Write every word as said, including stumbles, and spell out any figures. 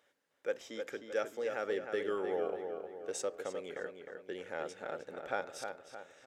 that he could definitely have a bigger role this upcoming year than he has had in the past.